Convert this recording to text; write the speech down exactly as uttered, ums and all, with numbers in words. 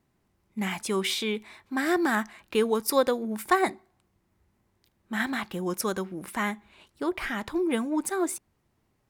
那就是妈妈给我做的午饭。妈妈给我做的午饭有卡通人物造型，